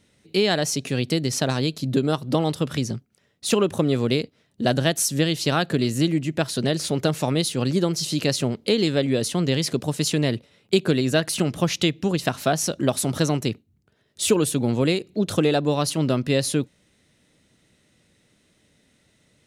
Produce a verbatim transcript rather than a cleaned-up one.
et à la sécurité des salariés qui demeurent dans l'entreprise. Sur le premier volet, la D R E T S vérifiera que les élus du personnel sont informés sur l'identification et l'évaluation des risques professionnels et que les actions projetées pour y faire face leur sont présentées. Sur le second volet, outre l'élaboration d'un P S E